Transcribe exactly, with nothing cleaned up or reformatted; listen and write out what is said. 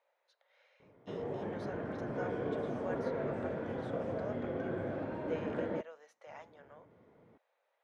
y y nos ha representado mucho esfuerzo a partir sobre todo a partir de enero de este año, ¿no?